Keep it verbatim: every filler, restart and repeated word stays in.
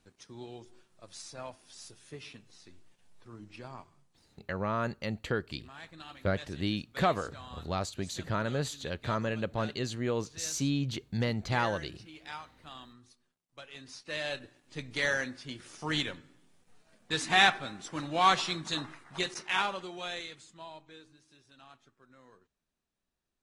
the tools of self-sufficiency through jobs. Iran and Turkey. In fact, the cover of last week's Economist uh, commented upon Israel's siege mentality. Outcomes, but instead to guarantee freedom. This happens when Washington gets out of the way of small businesses and entrepreneurs.